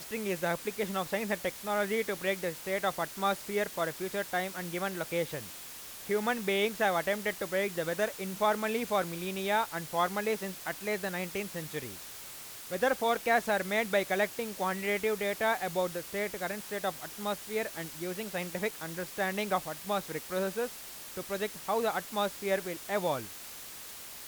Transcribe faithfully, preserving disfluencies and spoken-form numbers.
String is the application of science and technology to predict the state of atmosphere for a future time and given location. Human beings have attempted to predict the weather informally for millennia and formally since at least the nineteenth century. Weather forecasts are made by collecting quantitative data about the state, current state of atmosphere and using scientific understanding of atmospheric processes to project how the atmosphere will evolve.